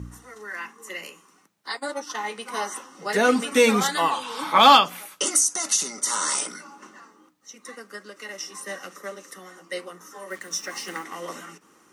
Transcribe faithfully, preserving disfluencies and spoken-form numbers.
That's where we're at today. I'm a little shy because what them things are rough. Inspection time. She took a good look at it. She said acrylic toe on the big one, full reconstruction on all of them.